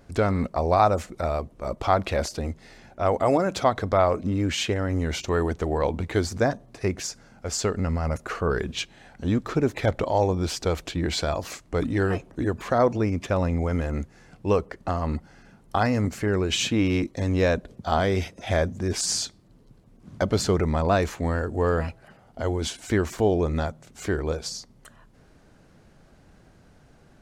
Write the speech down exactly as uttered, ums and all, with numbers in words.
done a lot of uh, uh, podcasting. Uh, I want to talk about you sharing your story with the world, because that takes a certain amount of courage. You could have kept all of this stuff to yourself, but you're right. you're proudly telling women, look, um, I am Fearless She, and yet I had this episode of my life where where right. I was fearful and not fearless.